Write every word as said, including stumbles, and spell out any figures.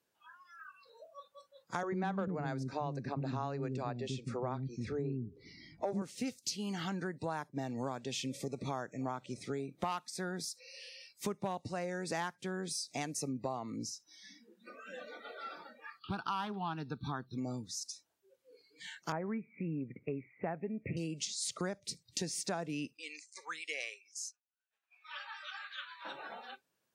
I remembered when I was called to come to Hollywood to audition for Rocky three. Over fifteen hundred black men were auditioned for the part in Rocky three. Boxers, football players, actors, and some bums. But I wanted the part the most. I received a seven-page script to study in three days.